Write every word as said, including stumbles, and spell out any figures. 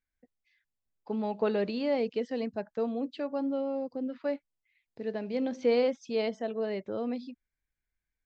como colorida y que eso le impactó mucho cuando, cuando fue. Pero también no sé si es algo de todo México.